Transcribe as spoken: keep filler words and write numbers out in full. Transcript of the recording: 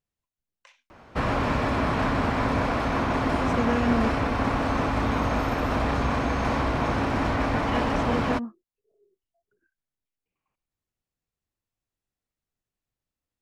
سلام. يلا سلام.